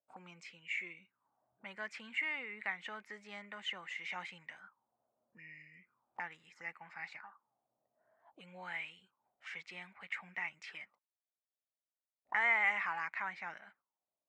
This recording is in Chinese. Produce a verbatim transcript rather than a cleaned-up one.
负面情绪。每个情绪与感受之间都是有时效性的。嗯，到底是在攻啥小？因为时间会冲淡一切。哎哎哎，好啦，开玩笑的。